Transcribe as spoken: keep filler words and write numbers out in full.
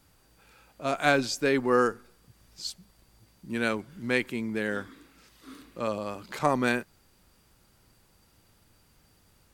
uh, as they were, you know, making their uh, comment.